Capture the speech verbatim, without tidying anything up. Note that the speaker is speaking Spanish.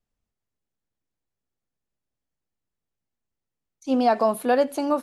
Sí, mira, con flores tengo